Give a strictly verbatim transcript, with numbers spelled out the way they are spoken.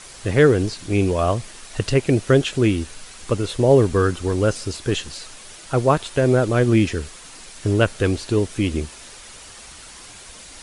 The herons, meanwhile, had taken French leave, but the smaller birds were less suspicious. I watched them at my leisure, and left them still feeding.